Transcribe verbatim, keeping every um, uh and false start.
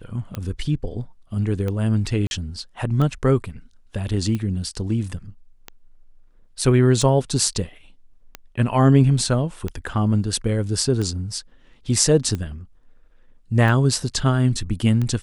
though, of the people, under their lamentations, had much broken that his eagerness to leave them. So he resolved to stay, and arming himself with the common despair of the citizens, he said to them, "Now is the time to begin to